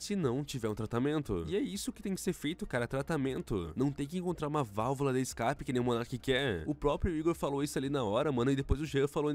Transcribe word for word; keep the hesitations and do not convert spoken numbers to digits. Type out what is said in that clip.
se não tiver um tratamento. E é isso que tem que ser feito, cara, tratamento. Não tem que encontrar uma válvula de escape que nem o Monark quer. O próprio Igor falou isso ali na hora, mano, e depois o Jean falou